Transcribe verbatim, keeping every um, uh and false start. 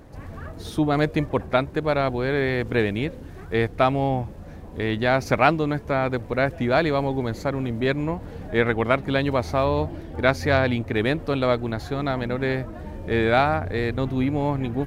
Sumamente importante para poder eh, prevenir. Eh, estamos eh, ya cerrando nuestra temporada estival y vamos a comenzar un invierno. Eh, recordar que el año pasado, gracias al incremento en la vacunación a menores de edad, eh, no tuvimos ningún